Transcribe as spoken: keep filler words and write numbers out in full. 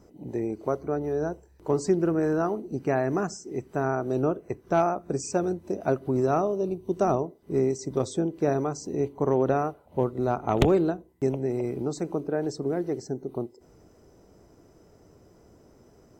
de cuatro años de edad con síndrome de Down y que además esta menor estaba precisamente al cuidado del imputado, eh, situación que además es corroborada por la abuela, quien eh, no se encontraba en ese lugar ya que se encontraba